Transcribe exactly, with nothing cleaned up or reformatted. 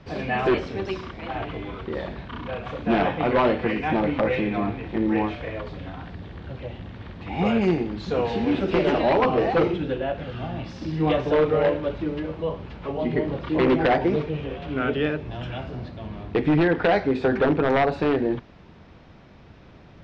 It's really pretty. Yeah. No, I bought it because it's not a car engine anymore. Okay. Dang. So you're taking all of it. To the lab. Nice. You want to blow dry material? Look, I want more material. Any cracking? Not yet. No, nothing's going on. If you hear a cracking, start dumping a lot of sand in.